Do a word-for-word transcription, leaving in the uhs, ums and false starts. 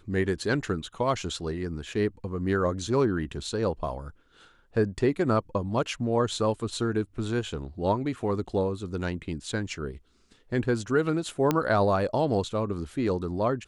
made its entrance cautiously in the shape of a mere auxiliary to sail power, had taken up a much more self-assertive position long before the close of the nineteenth century, and has driven its former ally almost out of the field in large